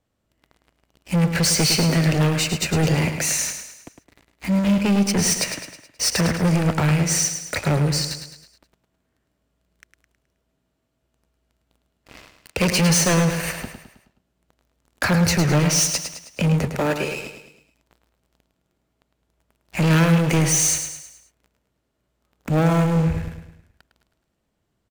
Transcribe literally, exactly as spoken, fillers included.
in a position that allows you to relax. And maybe you just start with your eyes closed. Get yourself come to rest in the body, allowing this warm